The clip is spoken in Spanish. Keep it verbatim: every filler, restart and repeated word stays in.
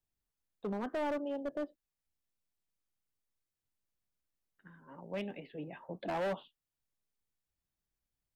¿Tu mamá te va a dar un millón de pesos? Ah, bueno, eso ya es otra voz.